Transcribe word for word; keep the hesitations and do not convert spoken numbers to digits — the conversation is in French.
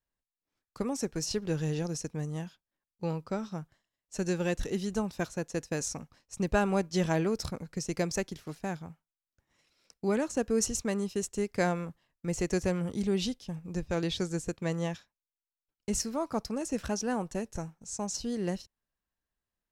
Comment c'est possible de réagir de cette manière? Ou encore, ça devrait être évident de faire ça de cette façon. Ce n'est pas à moi de dire à l'autre que c'est comme ça qu'il faut faire. Ou alors ça peut aussi se manifester comme « mais c'est totalement illogique de faire les choses de cette manière ». Et souvent, quand on a ces phrases-là en tête, s'ensuit l'affirmation